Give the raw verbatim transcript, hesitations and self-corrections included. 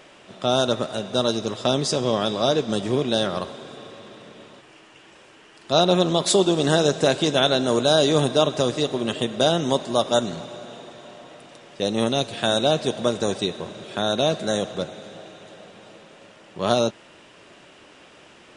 قال الدرجة الخامسة فهو على الغالب مجهول لا يعرف. قال فالمقصود من هذا التأكيد على أنه لا يهدر توثيق ابن حبان مطلقا، يعني هناك حالات يقبل توثيقه، حالات لا يقبل، وهذا